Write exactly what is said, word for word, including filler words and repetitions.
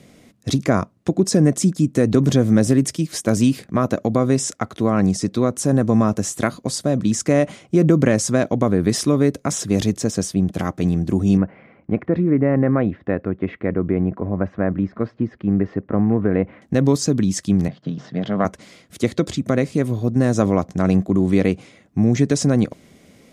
Říká, pokud se necítíte dobře v mezilidských vztazích, máte obavy z aktuální situace nebo máte strach o své blízké, je dobré své obavy vyslovit a svěřit se se svým trápením druhým. Někteří lidé nemají v této těžké době nikoho ve své blízkosti, s kým by si promluvili, nebo se blízkým nechtějí svěřovat. V těchto případech je vhodné zavolat na linku důvěry. Můžete se na ní